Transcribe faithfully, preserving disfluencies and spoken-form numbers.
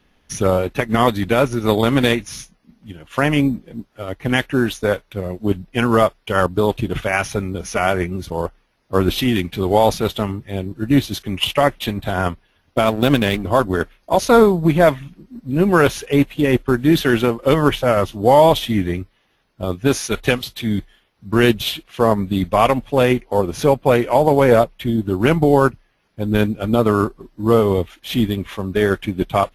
uh, technology does is eliminates, you know, framing uh, connectors that uh, would interrupt our ability to fasten the sidings or or the sheathing to the wall system, and reduces construction time by eliminating the hardware. Also, we have numerous A P A producers of oversized wall sheathing. Uh, this attempts to bridge from the bottom plate or the sill plate all the way up to the rim board, and then another row of sheathing from there to the top